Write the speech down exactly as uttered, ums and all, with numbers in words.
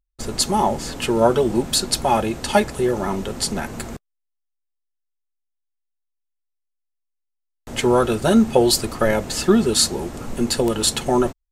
With its mouth, Gerarda loops its body tightly around its neck. Gerarda then pulls the crab through this loop until it is torn apart.